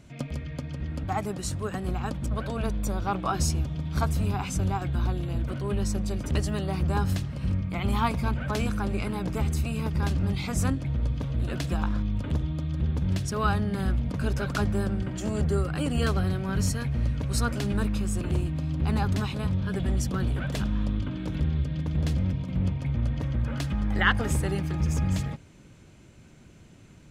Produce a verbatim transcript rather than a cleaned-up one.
بعدها بأسبوع أنا لعبت بطولة غرب آسيا، أخذت فيها أحسن لاعب بهالبطولة، سجلت أجمل الأهداف. يعني هاي كانت الطريقة اللي أنا أبدعت فيها، كان من حزن الإبداع. سواء كرة القدم، جودو، أي رياضة أنا أمارسها وصلت للمركز اللي أنا أطمح له، هذا بالنسبة لي إبداع. العقل السليم في الجسم السليم.